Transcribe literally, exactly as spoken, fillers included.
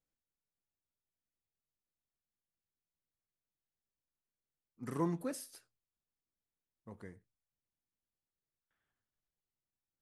RuneQuest. Ok.